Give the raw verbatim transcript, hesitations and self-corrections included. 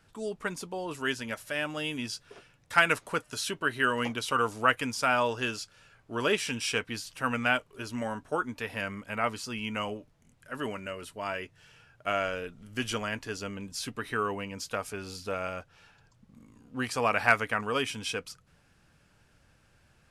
school principal, is raising a family, and he's kind of quit the superheroing to sort of reconcile his relationship. He's determined that is more important to him, and obviously, you know, everyone knows why uh, vigilantism and superheroing and stuff is uh, wreaks a lot of havoc on relationships.